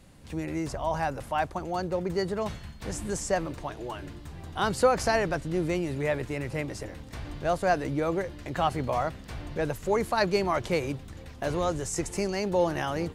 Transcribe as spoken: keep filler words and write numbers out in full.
communities all have the five point one Dolby Digital. This is the seven point one. I'm so excited about the new venues we have at the Entertainment Center. We also have the yogurt and coffee bar. We have the forty-five game arcade, as well as the sixteen lane bowling alley,